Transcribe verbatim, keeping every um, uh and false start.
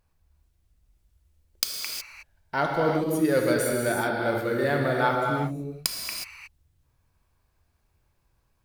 Akɔɖuti eve si le agble velia me la ku.